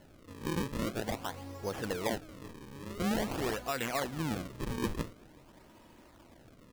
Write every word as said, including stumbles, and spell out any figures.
我嗨，我是雷龙，今天是二零二一年